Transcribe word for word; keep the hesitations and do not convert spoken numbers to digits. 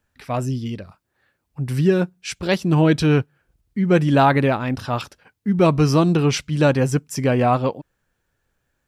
quasi jeder. Und wir sprechen heute über die Lage der Eintracht, über besondere Spieler der siebziger Jahre.